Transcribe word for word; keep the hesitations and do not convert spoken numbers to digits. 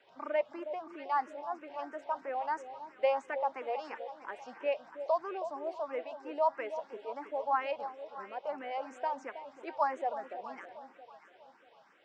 repiten final, son las vigentes campeonas de esta categoría. Así que todos los ojos sobre Vicky López, que tiene juego aéreo, remate de media distancia y puede ser determinante.